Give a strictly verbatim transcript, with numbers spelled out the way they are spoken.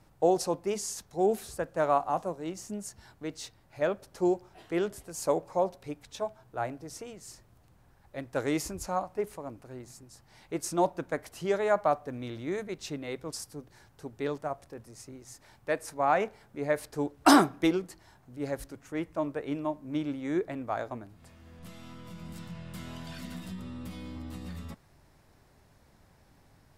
also this proves that there are other reasons which help to build the so-called picture Lyme disease. And the reasons are different reasons. It's not the bacteria, but the milieu which enables to, to build up the disease. That's why we have to build, we have to treat on the inner milieu environment.